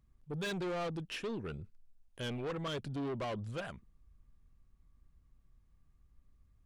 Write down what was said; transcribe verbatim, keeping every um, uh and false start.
But then there are the children, and what am I to do about them?